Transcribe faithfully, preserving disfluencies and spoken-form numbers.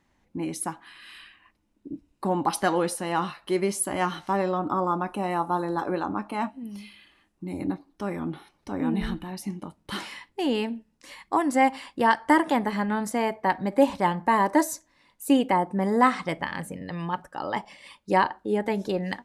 niissä kompasteluissa ja kivissä ja välillä on alamäkeä ja välillä ylämäkeä. Mm. Niin toi on, toi on mm. ihan täysin totta. Niin, on se. Ja tärkeintähän on se, että me tehdään päätös siitä, että me lähdetään sinne matkalle. Ja jotenkin